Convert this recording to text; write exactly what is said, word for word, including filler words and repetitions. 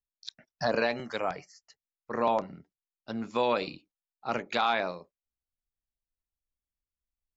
Er enghraifft, bron, yn fwy, ar gael.